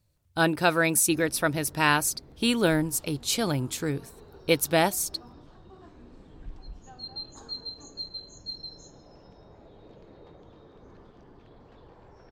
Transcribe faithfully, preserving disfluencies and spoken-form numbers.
Uncovering secrets from his past, he learns a chilling truth. It's best